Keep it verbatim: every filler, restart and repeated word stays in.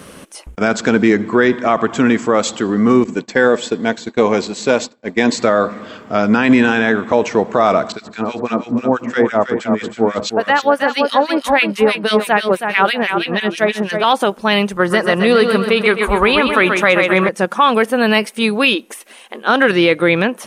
That's going to be a great opportunity for us to remove the tariffs that Mexico has assessed against our uh, ninety-nine agricultural products. It's going to open up more trade opportunities for us. But that wasn't the only trade deal Vilsack was touting. The administration is also planning to present the newly configured Korean Free Trade Agreement to Congress in the next few weeks. And under the agreement,